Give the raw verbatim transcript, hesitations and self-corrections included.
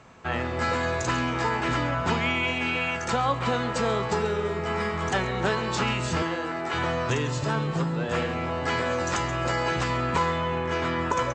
We talked until two, and then she said, "This time for bed."